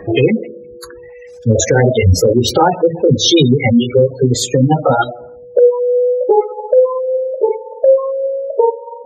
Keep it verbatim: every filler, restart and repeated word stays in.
Okay? Let's try it again. So you start with the G and you go to the string above.